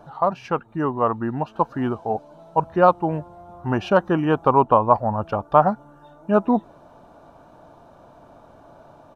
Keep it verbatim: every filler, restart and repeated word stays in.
हर शर्की व गरबी मुस्तफ़ीद हो। और क्या तू हमेशा के लिए तरोताज़ा होना चाहता है या तू